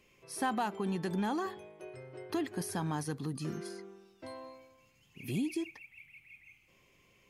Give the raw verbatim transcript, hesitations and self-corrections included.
Собаку не догнала, только сама заблудилась. Видит,